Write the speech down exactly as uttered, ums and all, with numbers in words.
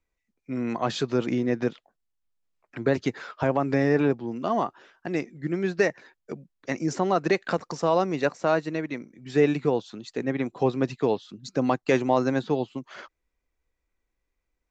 Hmm, aşıdır, iğnedir, belki hayvan deneyleriyle bulundu ama hani günümüzde e, yani insanlığa direkt katkı sağlamayacak, sadece ne bileyim güzellik olsun, işte ne bileyim kozmetik olsun, işte makyaj malzemesi olsun,